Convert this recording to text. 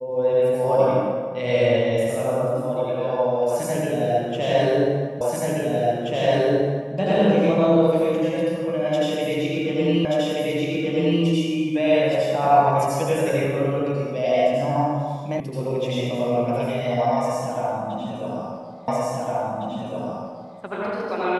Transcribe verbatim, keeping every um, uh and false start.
è fuori, è, è stata buttata fuori, però è sempre bello, cioè, è sempre bello, cioè, bello perché quando fai il progetto con la C F D G che gli amici, la C F D G che gli amici, beh, città, che si spera che quello che ti diventi, no? Mentre quello che c'è intorno alla fine, no, si sarà, non ce ne va, si sarà, non ce ne va. Soprattutto quando